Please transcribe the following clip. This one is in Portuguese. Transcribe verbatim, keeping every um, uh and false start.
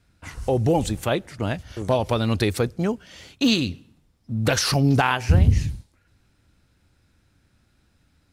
ou bons efeitos, não é? Podem não ter efeito nenhum, e das sondagens,